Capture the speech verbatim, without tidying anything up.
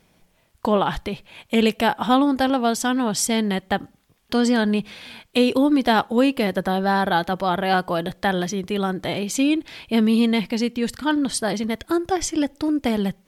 kolahti. Eli haluan tällä vaan sanoa sen, että tosiaan niin ei ole mitään oikeaa tai väärää tapaa reagoida tällaisiin tilanteisiin, ja mihin ehkä sitten just kannustaisin, että antaisi sille tunteelle